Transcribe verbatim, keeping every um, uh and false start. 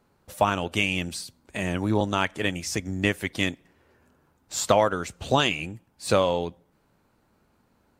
final games, and we will not get any significant starters playing. So